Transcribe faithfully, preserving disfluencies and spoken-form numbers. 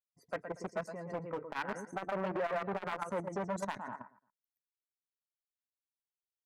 Les participacions importants van haver lloc durant el setge d'Osaka.